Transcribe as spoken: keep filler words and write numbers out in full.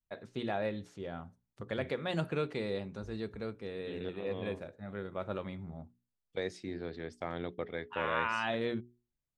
Eh, Filadelfia, porque es la que menos creo que es, entonces yo creo que Y debe ser no, esa, siempre me pasa lo mismo. pues sí, socio, estaba en lo correcto, era ese. Ay,